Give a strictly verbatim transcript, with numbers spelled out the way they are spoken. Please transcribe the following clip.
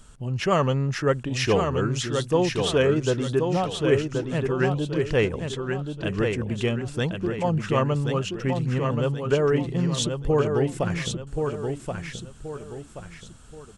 Von Charman shrugged his shoulders as though to say that he did not wish to enter into details, and Richard began to think that Von Charman was treating him in a very insupportable fashion.